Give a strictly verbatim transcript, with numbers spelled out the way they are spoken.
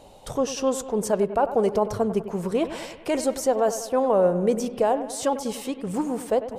Autre chose qu'on ne savait pas, qu'on est en train de découvrir, quelles observations euh, médicales, scientifiques vous vous faites